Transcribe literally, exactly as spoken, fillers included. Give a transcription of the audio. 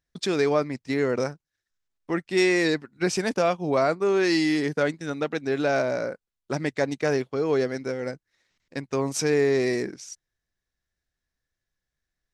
mucho, debo admitir, ¿verdad? Porque recién estaba jugando y estaba intentando aprender la- las mecánicas del juego, obviamente, ¿verdad? Entonces,